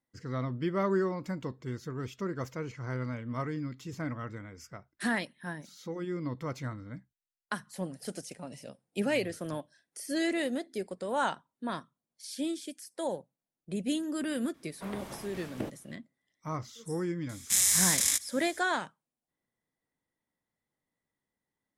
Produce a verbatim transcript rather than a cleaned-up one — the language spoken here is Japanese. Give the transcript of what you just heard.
ですけど、あの、ビバーグ用のテントって、それが一人か二人しか入らない丸いの小さいのがあるじゃないですか。はい、はい。そういうのとは違うんですね。あ、そうね。ちょっと違うんですよ。いわゆるその、ツールームっていうことは、まあ、寝室とリビングルームっていうそのツールームなんですね。ああ、そういう意味なんです。はい。それが、